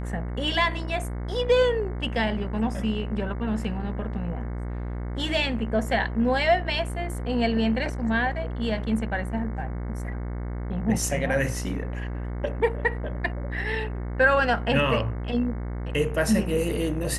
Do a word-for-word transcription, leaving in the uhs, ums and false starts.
Exacto. Y la niña es idéntica a él. Yo conocí, yo lo conocí en una oportunidad. Idéntica, o sea, nueve meses en el vientre de su madre y a quien se parece es al padre. O sea, injusto, ¿no? Desagradecida. Pero bueno, este, No, en, eh, pasa dime. que eh, no sé.